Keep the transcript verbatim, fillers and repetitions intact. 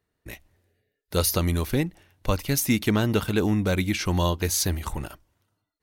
داستامینوفن پادکستیه که من داخل اون برای شما قصه میخونم.